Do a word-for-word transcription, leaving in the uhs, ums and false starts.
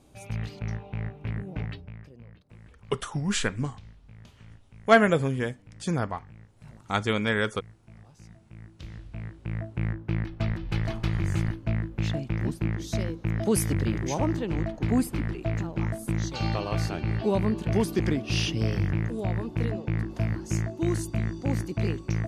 我图什么？外面的同学进来吧。啊，结果那人走。Pusti priču. U ovom trenutku. Pusti priču. Talasanje. U ovom trenutku. Pusti priču. U ovom trenutku. Pusti. Pusti priču.